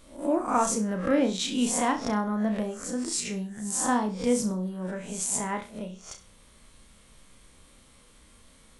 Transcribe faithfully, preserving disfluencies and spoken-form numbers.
Crossing the bridge, he sat down on the banks of the stream and sighed dismally over his sad fate.